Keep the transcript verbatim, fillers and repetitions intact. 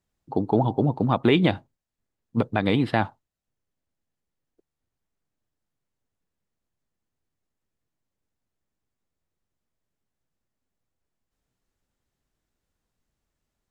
cũng cũng cũng cũng hợp lý nha. Bà, bà nghĩ như sao?